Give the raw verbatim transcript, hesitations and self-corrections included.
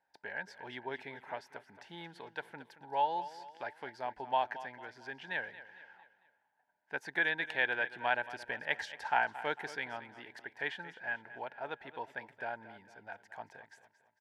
experience? Or are you working across different teams or different roles, like for example, marketing versus engineering? That's a good indicator that you might have to spend extra time focusing on the expectations and what other people think done means in that context.